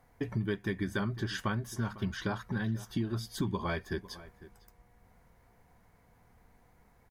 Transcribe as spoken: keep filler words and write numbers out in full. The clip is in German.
Selten wird der gesamte Schwanz nach dem Schlachten eines Tieres zubereitet.